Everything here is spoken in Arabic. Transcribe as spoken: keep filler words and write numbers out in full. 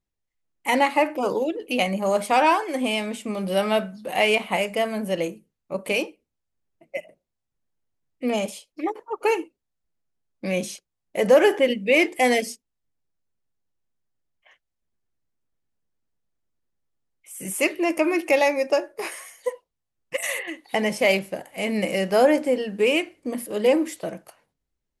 انا احب اقول يعني هو شرعا هي مش ملزمة باي حاجة منزلية. اوكي. ماشي. اوكي. ماشي. إدارة البيت أنا ش... سيبني أكمل كلامي طيب. أنا شايفة إن إدارة البيت مسؤولية مشتركة.